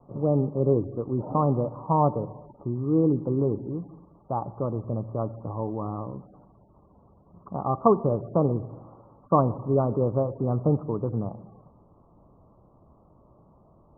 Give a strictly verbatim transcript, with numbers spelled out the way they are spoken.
when it is that we find it hardest to really believe that God is going to judge the whole world. Uh, our culture certainly finds the idea virtually unthinkable, doesn't it?